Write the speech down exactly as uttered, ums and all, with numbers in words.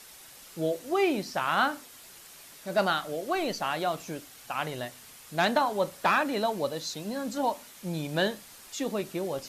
我为啥要干嘛？我为啥要去打理嘞？难道我打理了我的形象之后，你们就会给我钱